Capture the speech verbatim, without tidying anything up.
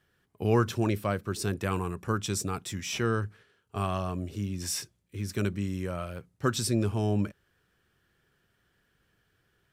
or twenty-five percent down on a purchase, not too sure. Um, he's he's going to be uh, purchasing the home